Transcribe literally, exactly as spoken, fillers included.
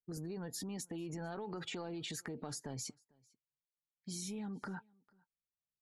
сдвинуть с места единорога в человеческой ипостаси. «Земка!»